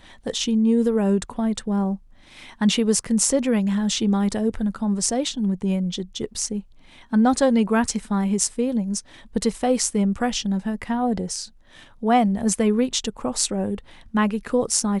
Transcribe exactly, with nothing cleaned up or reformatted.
that she knew the road quite well, and she was considering how she might open a conversation with the injured gypsy, and not only gratify his feelings, but efface the impression of her cowardice, when, as they reached a crossroad, Maggie caught sight